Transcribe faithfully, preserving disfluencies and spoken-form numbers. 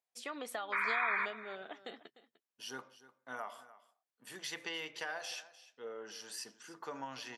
mais ça revient au même... Euh... Je, alors, vu que j'ai payé cash, euh, je sais plus comment j'ai